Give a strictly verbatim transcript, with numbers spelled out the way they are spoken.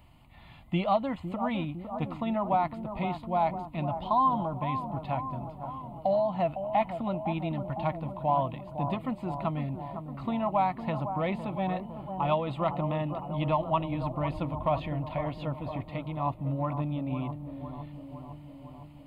The other three, the cleaner wax, the paste wax, and the polymer-based protectants, all have excellent beading and protective qualities. The differences come in, cleaner wax has abrasive in it. I always recommend you don't want to use abrasive across your entire surface. You're taking off more than you need.